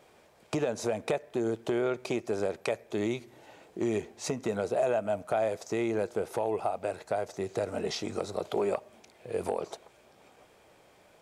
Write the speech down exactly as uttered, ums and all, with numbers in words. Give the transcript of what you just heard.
kilencvenkettőtől kétezer-kettőig ő szintén az el em em Kft., illetve Faulhaber Kft. Termelési igazgatója volt.